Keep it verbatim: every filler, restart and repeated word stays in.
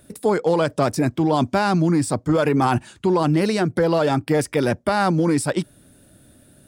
Et voi olettaa, että sinne tullaan päämunissa pyörimään, tullaan neljän pelaajan keskelle päämunissa.